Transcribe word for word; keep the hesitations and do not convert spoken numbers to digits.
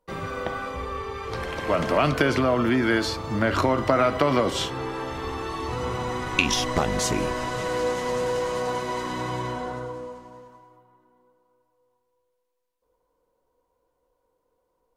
Cuanto antes la olvides, mejor para todos. Hispansi.